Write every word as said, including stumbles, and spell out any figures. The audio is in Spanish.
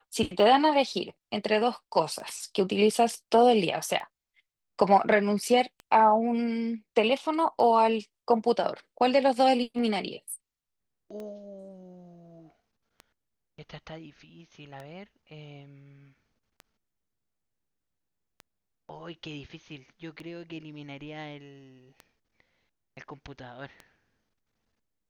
Si te dan a elegir entre dos cosas que utilizas todo el día, o sea, como renunciar a un teléfono o al computador, ¿cuál de los dos eliminarías? Uh, esta está difícil, a ver. Eh... Uy, qué difícil. Yo creo que eliminaría el, el computador.